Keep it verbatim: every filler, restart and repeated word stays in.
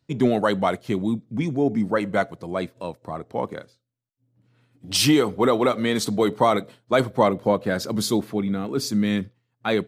doing right by the kid. We we will be right back with the Life of Product podcast. Gia, what up, what up, man? It's the boy Product, Life of Product podcast, episode forty-nine. Listen, man, I